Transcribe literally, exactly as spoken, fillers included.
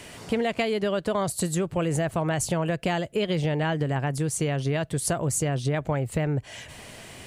Kim Lacaille est de retour en studio pour les informations locales et régionales de la radio C H G A. Tout ça au C H G A point F M.